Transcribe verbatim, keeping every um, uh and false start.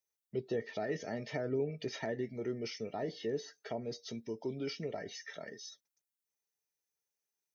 Mit der Kreiseinteilung des Heiligen Römischen Reiches kam es zum Burgundischen Reichskreis.